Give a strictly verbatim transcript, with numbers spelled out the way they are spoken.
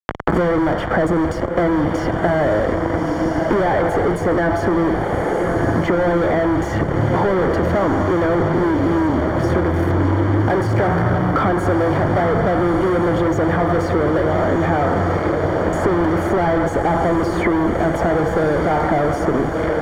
very much present, and uh, yeah, it's it's an absolute joy and horror to film. You know, you, you sort of unstruck constantly by, by the, the images and how visceral they are, and how seeing the flags up on the street outside of the bathhouse and